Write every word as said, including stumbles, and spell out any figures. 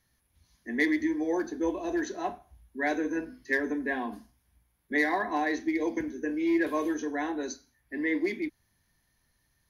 and may we do more to build others up rather than tear them down. May our eyes be open to the need of others around us, and may we be